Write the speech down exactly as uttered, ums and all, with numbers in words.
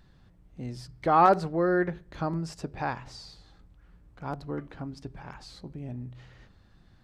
is God's word comes to pass. God's word comes to pass. We'll be in